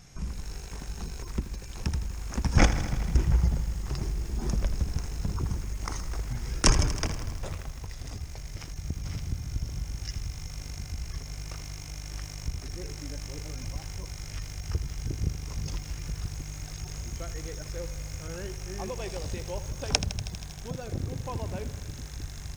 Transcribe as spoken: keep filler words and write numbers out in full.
I'm not going to get the safe off. Go down, go further down.